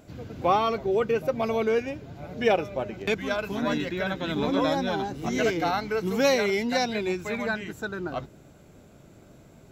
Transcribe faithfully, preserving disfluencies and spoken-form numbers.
వాళ్ళకు ఓటేస్తే మన వాళ్ళు ఏది బీఆర్ఎస్ పార్టీకి. కాంగ్రెస్ ఏం చేయాలి